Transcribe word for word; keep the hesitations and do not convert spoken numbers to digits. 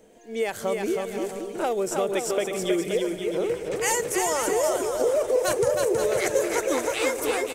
Mia Khami, I was not expecting you here. Antoine!